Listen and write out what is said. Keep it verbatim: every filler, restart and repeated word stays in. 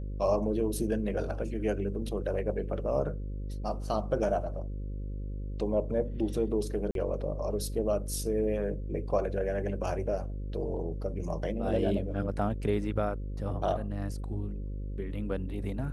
और मुझे उसी दिन निकलना था क्योंकि अगले दिन छोटे भाई का पेपर था और आप सांप पे घर आना था। तो मैं अपने दूसरे दोस्त के घर गया हुआ था और उसके बाद से लाइक कॉलेज वगैरह के लिए बाहर ही था, तो कभी मौका ही नहीं मिला भाई जाने का। मैं बताऊँ क्रेजी बात, जब हाँ हमारा नया स्कूल बिल्डिंग बन रही थी ना,